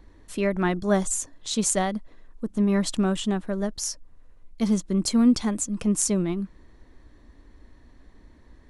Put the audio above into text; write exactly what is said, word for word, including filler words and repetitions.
"Feared my bliss," she said, with the merest motion of her lips. "It has been too intense and consuming."